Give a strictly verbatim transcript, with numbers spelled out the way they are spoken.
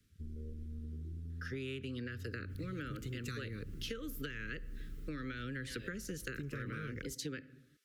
creating enough of that hormone. And what kills that hormone or suppresses that hormone is too much